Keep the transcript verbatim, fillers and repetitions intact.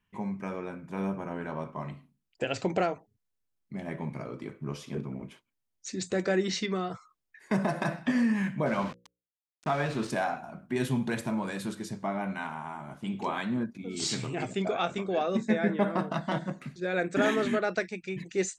he comprado la entrada para ver a Bad Bunny. ¿Te la has comprado? Me la he comprado, tío. Lo siento mucho. Sí, está carísima. Bueno, ¿sabes? O sea, pides un préstamo de esos que se pagan a cinco años y se te Sí, a olvida cinco, a cinco o a doce años, ¿no? O sea, la entrada más barata que, que, que es